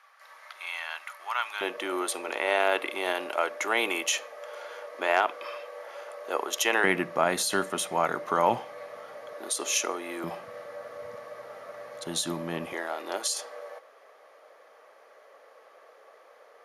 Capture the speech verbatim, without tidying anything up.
And what I'm going to do is I'm going to add in a drainage map that was generated by Surface Water Pro. This will show you, to zoom in here on this.